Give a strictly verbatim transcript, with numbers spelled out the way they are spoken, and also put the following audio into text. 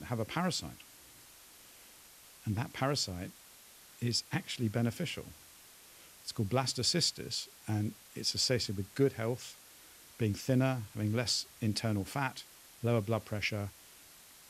have a parasite. And that parasite is actually beneficial. It's called blastocystis, and it's associated with good health, being thinner, having less internal fat, lower blood pressure,